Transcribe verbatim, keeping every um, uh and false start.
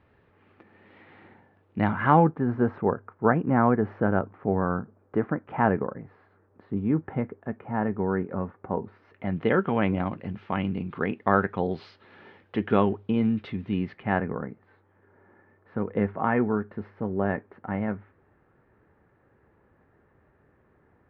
Now, how does this work? Right now it is set up for different categories. So you pick a category of posts, and they're going out and finding great articles to go into these categories. So if I were to select, I have